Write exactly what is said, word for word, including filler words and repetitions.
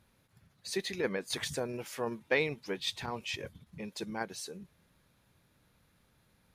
City limits extend from Bainbridge Township into Madison.